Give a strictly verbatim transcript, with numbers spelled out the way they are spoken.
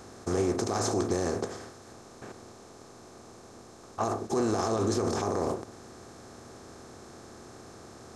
ميت تطلع اسمه وتنام. كل عضله جسمك بتتحرك.